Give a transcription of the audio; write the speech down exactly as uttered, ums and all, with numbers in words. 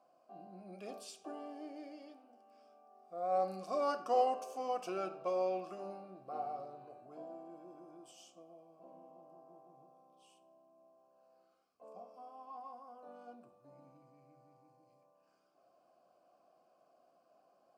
It's spring, and the goat-footed balloon man whistles. Far and wee,